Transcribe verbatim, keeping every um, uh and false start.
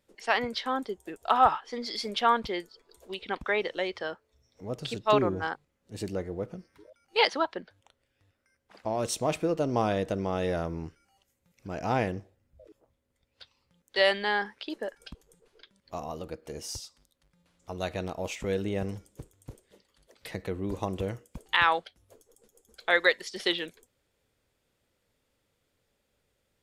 Is that an enchanted boot? Ah, since it's enchanted, we can upgrade it later. What does Keep it hold do? on that. Is it like a weapon? Yeah, it's a weapon. Oh, it's much better than my than my um my iron. Then uh, keep it. Oh, look at this! I'm like an Australian kangaroo hunter. Ow! I regret this decision.